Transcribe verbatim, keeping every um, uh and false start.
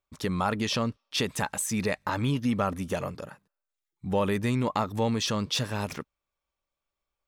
که مرگشان چه تأثیر عمیقی بر دیگران دارد. والدین و اقوامشان چقدر